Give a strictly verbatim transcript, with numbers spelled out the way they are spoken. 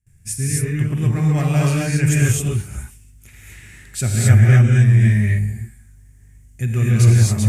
Το πρώτο πράγμα που αλλάζει είναι ρευστότητα. Ξαφνικά πλέον δεν είναι εντολές